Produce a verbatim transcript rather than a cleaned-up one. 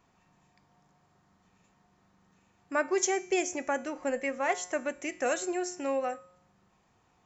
могучая песню по духу напевать чтобы ты тоже не уснула